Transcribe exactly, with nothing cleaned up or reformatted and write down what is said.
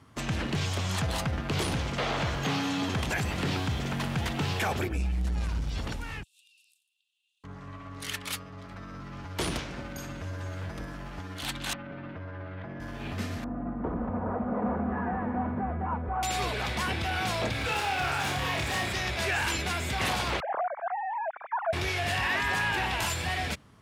Coprimi.